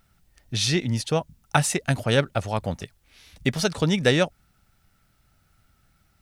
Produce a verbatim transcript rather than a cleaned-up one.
j'ai une histoire assez incroyable à vous raconter. Et pour cette chronique, d'ailleurs,